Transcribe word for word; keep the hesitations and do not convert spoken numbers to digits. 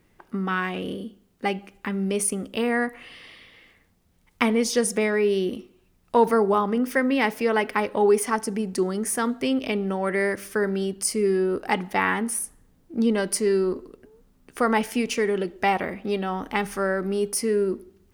my, like I'm missing air. And it's just very overwhelming for me. I feel like I always have to be doing something in order for me to advance, you know, to, for my future to look better, you know, and for me to